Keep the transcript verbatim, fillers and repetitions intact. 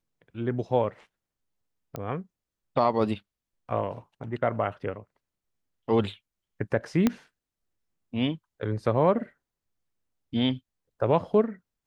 لبخار. تمام. صعبة دي. اه هديك اربع اختيارات: قول. التكثيف، مم. الانصهار، مم. التبخر،